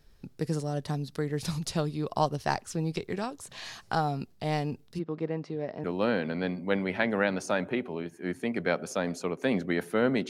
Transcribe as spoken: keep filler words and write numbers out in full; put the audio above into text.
because a lot of times breeders don't tell you all the facts when you get your dogs, um, and people get into it. And to learn, and then when we hang around the same people who, who think about the same sort of things, we affirm each